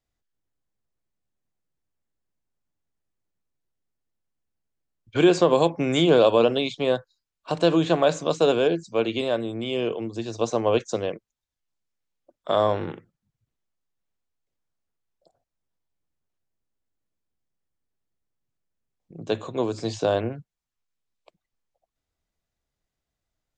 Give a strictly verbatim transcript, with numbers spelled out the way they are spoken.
Ich würde jetzt mal behaupten Nil, aber dann denke ich mir, hat der wirklich am meisten Wasser der Welt? Weil die gehen ja an den Nil, um sich das Wasser mal wegzunehmen. Ähm, Der Kongo wird es nicht sein.